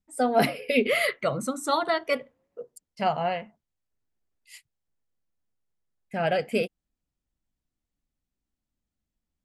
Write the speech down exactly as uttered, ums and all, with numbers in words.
xong rồi trộn sốt sốt á cái trời ơi, trời ơi thì